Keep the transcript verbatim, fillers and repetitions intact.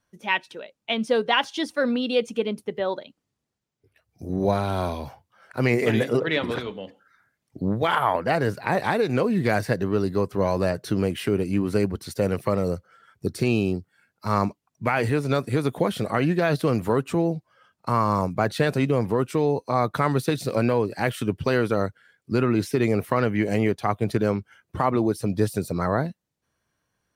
attached to it. And so that's just for media to get into the building. Wow. I mean, pretty, and, pretty unbelievable. Wow. That is, I, I didn't know you guys had to really go through all that to make sure that you was able to stand in front of the, the team. Um, by here's another, here's a question. Are you guys doing virtual? Um, by chance, are you doing virtual uh, conversations? Or no, actually the players are literally sitting in front of you and you're talking to them probably with some distance. Am I right?